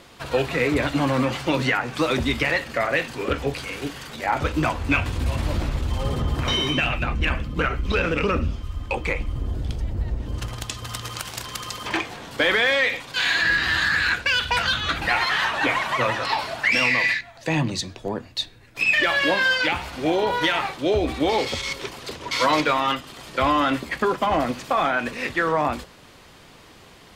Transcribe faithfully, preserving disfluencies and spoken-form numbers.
Okay, yeah, no, no, no, oh, yeah, you get it, got it, good, okay, yeah, but no, no, no, no, no, you know, okay. Baby! Yeah, yeah, no, no, no, no. Family's important. Yeah, whoa, yeah, whoa, yeah, whoa, whoa. Wrong, Don. Don, you're wrong, Don, you're wrong.